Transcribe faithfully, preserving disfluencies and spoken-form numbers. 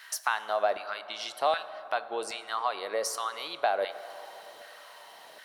فناوری‌های دیجیتال و گزینه‌های رسانه‌ای برای